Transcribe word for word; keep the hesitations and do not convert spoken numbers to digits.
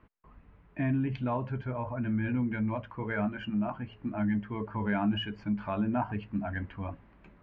Ähnlich lautete auch eine Meldung der nordkoreanischen Nachrichtenagentur Koreanische Zentrale Nachrichtenagentur.